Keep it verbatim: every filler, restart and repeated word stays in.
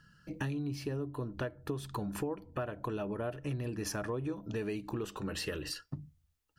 Ha iniciado contactos con Ford para colaborar en el desarrollo de vehículos comerciales.